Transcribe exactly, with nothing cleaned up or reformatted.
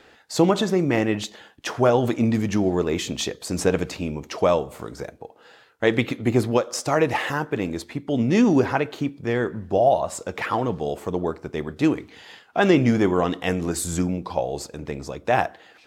So much as they managed twelve individual relationships instead of a team of twelve, for example. Right? Because what started happening is people knew how to keep their boss accountable for the work that they were doing. And they knew they were on endless Zoom calls and things like that.